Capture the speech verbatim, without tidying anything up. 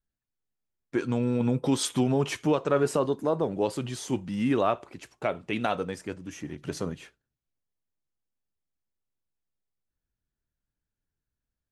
Pe- Não, não costumam, tipo, atravessar do outro lado, não. Gostam de subir lá, porque, tipo, cara, não tem nada na esquerda do Chile. É impressionante.